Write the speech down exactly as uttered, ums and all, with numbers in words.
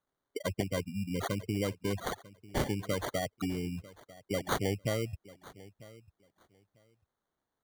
I think I can use the essentially like this. I think I start the, like, play card.